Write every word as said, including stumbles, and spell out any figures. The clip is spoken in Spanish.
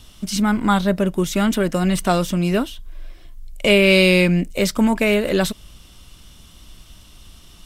muchísima más repercusión, sobre todo en Estados Unidos. Eh, es como que las